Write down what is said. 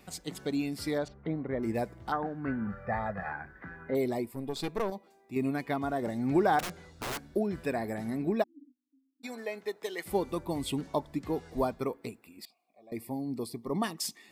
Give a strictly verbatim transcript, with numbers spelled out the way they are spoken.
experiencias en realidad aumentada. El iPhone doce Pro tiene una cámara gran angular, ultra gran angular y un lente telefoto con zoom óptico cuatro equis. El iPhone doce Pro Max